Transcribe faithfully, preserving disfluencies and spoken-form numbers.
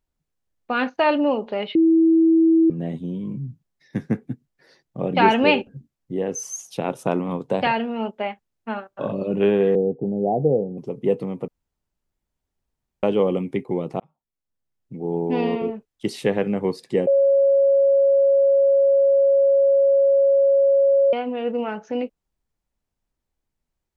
पांच साल में होता है? नहीं। और गेस चार में। करो। यस, चार साल में होता है। चार में होता है। हाँ हाँ। और तुम्हें याद है, मतलब या तुम्हें पता, जो ओलंपिक हुआ था वो हम्म। किस शहर ने होस्ट किया था? यार मेरे दिमाग से नहीं।